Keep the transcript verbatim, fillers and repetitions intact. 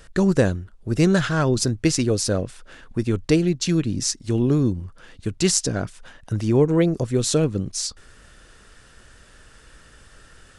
Go then within the house and busy yourself with your daily duties, your loom, your distaff, and the ordering of your servants.